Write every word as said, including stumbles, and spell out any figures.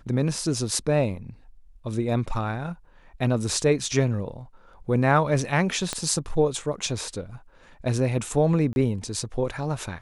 The ministers of Spain, of the Empire, and of the States General were now as anxious to support Rochester as they had formerly been to support Halifax.